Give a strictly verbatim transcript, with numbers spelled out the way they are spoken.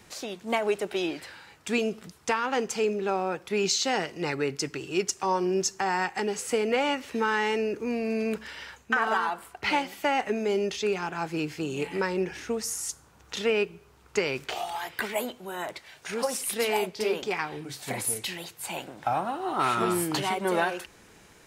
Felly, newid y byd? Dwi'n dal yn teimlo dwi eisiau newid y byd, ond uh, yn y Senedd mae'n... Mm, ma araf. Pethau yn mynd rhy araf i fi. Yeah. Mae'n rhwystredig. Oh, a great word. Rhwystredig iawn. Frustrating. Ah, I should know that.